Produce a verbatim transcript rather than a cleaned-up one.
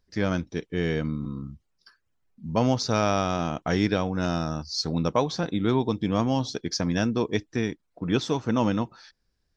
Efectivamente. Eh, vamos a, a ir a una segunda pausa y luego continuamos examinando este curioso fenómeno